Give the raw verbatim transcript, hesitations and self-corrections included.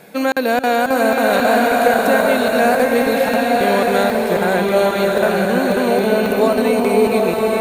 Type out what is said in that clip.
الملائكة إلا بالحق وما كانوا إذا منظرين